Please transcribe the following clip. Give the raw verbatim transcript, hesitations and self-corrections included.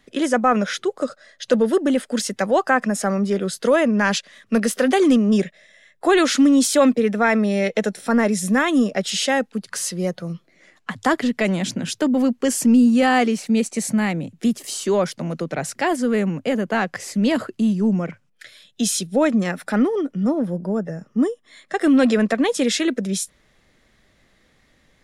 или забавных штуках, чтобы вы были в курсе того, как на самом деле устроен наш многострадальный мир. Коли уж мы несем перед вами этот фонарь знаний, очищая путь к свету. А также, конечно, чтобы вы посмеялись вместе с нами. Ведь все, что мы тут рассказываем, это так, смех и юмор. И сегодня, в канун Нового года, мы, как и многие в интернете, решили подвести...